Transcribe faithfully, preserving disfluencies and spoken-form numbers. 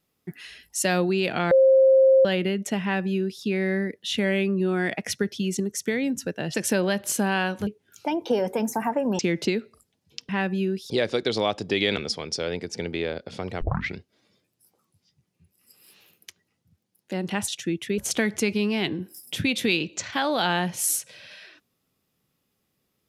So we are delighted to have you here sharing your expertise and experience with us. So let's... Uh, Thank you. Thanks for having me. Here too. Have you... Yeah, I feel like there's a lot to dig in on this one. So I think it's going to be a, a fun conversation. Fantastic. Tweet, tweet. Start digging in. Tweet, tweet. Tell us...